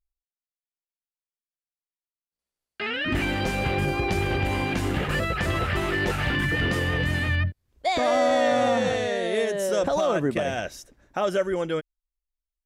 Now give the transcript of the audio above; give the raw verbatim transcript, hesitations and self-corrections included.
Hey, it's a Hello, podcast. Everybody. How's everyone doing?